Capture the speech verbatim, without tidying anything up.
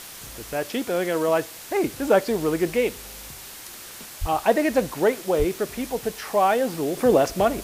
It's that cheap, and they're going to realize, hey, this is actually a really good game. Uh, I think it's a great way for people to try Azul for less money.